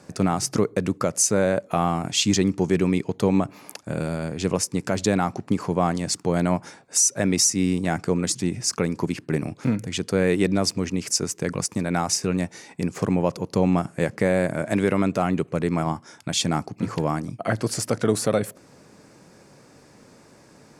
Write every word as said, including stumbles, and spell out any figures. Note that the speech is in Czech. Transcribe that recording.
Je to nástroj edukace a šíření povědomí o tom, že vlastně každé nákupní chování je spojeno s emisí nějakého množství skleníkových plynů. Hmm. Takže to je jedna z možných cest, jak vlastně nenásilně informovat o tom, jaké environmentální dopady má naše nákupní chování. A je to cesta, kterou se dají